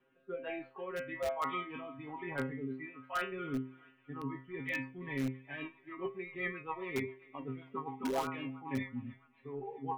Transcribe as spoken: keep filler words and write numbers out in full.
So then he scored at D Y Patil, you know, the only hat-trick of the season. Final, you know, victory against Pune, and your opening game is away on the fifth of October against Pune. So what